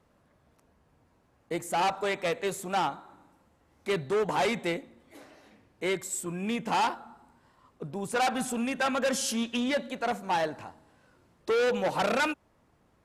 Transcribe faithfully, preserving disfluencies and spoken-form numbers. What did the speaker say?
एक साहब को ये कहते सुना कि दो भाई थे, एक सुन्नी था, दूसरा भी सुन्नी था मगर शीइयत की तरफ मायल था। तो मुहर्रम